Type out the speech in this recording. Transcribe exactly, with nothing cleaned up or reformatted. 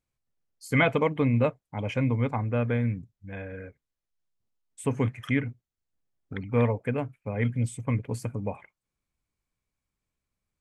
سمعت برضو ان ده علشان دمياط عندها باين آه، سفن كتير وتجارة وكده، فيمكن السفن بتوسخ البحر.